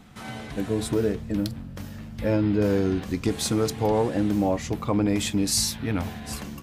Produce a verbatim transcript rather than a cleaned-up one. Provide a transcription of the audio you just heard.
that goes with it, you know. And uh, the Gibson Les Paul and the Marshall combination is, you know, it's